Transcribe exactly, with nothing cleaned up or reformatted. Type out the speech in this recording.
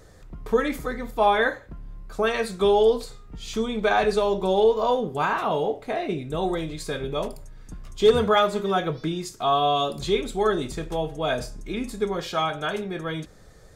Pretty freaking fire. Clans gold. Shooting bad is all gold. Oh, wow. Okay. No range extender, though. Jaylen Brown's looking like a beast. Uh, James Worthy, tip-off West. eighty-two three-point shot, ninety mid-range.